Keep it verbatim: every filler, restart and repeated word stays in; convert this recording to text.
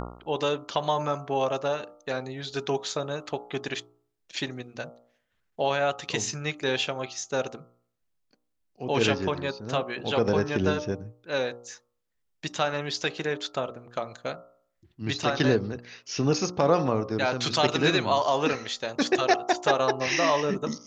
O da tamamen bu arada yani yüzde doksanı Tokyo Drift filminden. O hayatı O, kesinlikle yaşamak isterdim. o O derece Japonya diyorsun ha. tabii O kadar etkiledi Japonya'da seni. evet bir tane müstakil ev tutardım kanka. Bir Müstakil tane ev mi? Sınırsız param var diyorum. ya Sen tutardım müstakil ev mi dedim al- diyorsun? alırım işte yani tutar tutar anlamda alırdım.